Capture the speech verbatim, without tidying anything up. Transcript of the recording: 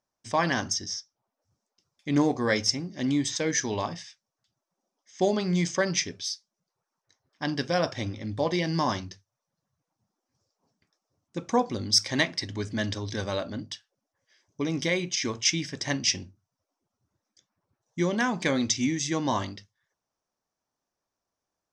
finances, inaugurating a new social life, forming new friendships, and developing in body and mind. The problems connected with mental development will engage your chief attention. You are now going to use your mind